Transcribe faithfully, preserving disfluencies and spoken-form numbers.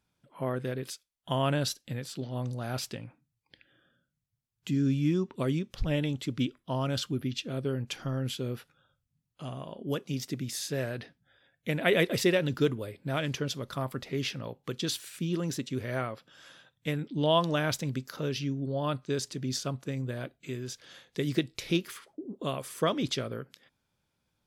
are that it's honest and it's long-lasting. Do you are you planning to be honest with each other in terms of uh, what needs to be said? And I, I say that in a good way, not in terms of a confrontational, but just feelings that you have. And long-lasting because you want this to be something that is that you could take uh, from each other.